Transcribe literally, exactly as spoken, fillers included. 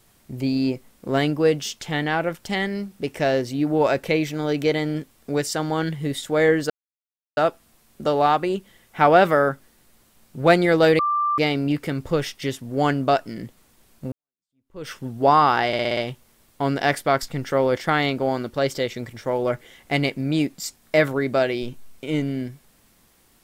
the language ten out of ten, because you will occasionally get in with someone who swears up the lobby. However, when you're loading the game, you can push just one button. You push Y on the Xbox controller, triangle on the PlayStation controller, and it mutes everybody in